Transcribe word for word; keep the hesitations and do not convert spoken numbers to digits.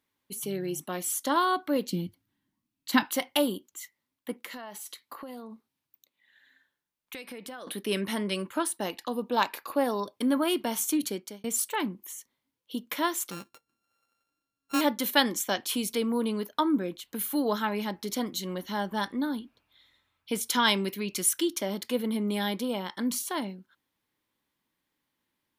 Series by Starbridget. Chapter eight. The Cursed Quill. Draco dealt with the impending prospect of a black quill in the way best suited to his strengths. He cursed it. He had defence that Tuesday morning with Umbridge before Harry had detention with her that night. His time with Rita Skeeter had given him the idea, and so,